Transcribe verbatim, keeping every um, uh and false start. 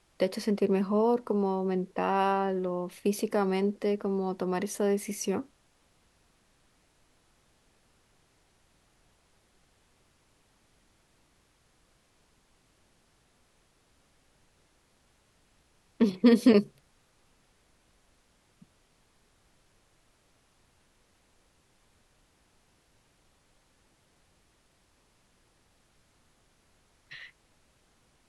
te ha hecho sentir mejor como mental o físicamente, como tomar esa decisión?